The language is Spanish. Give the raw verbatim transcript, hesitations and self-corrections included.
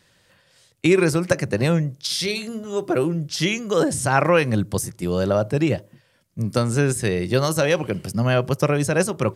Y resulta que tenía un chingo, pero un chingo de sarro en el positivo de la batería. Entonces, eh, yo no sabía porque pues, no me había puesto a revisar eso, pero